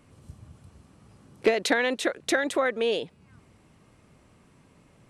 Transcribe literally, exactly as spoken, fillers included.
Good. Turn and turn toward me.